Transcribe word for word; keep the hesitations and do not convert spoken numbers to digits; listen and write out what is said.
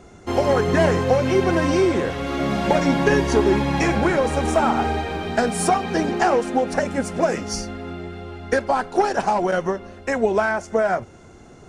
or a day or even a year, but eventually it will subside and something else will take its place. If I quit, however, it will last forever.